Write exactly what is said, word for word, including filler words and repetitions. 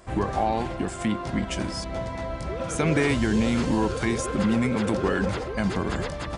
where all your feet reaches. Someday your name will replace the meaning of the word emperor.